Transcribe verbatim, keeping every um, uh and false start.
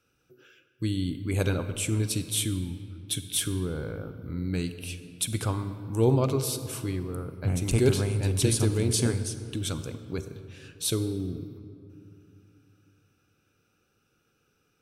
We we had an opportunity to to to uh, make to become role models if we were acting and good and, and take the reins serious, and do something with it. So